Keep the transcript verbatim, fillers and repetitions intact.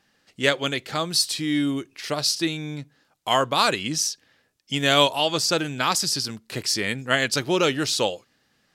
Yet when it comes to trusting our bodies, you know, all of a sudden Gnosticism kicks in, right? It's like, well, no, your soul.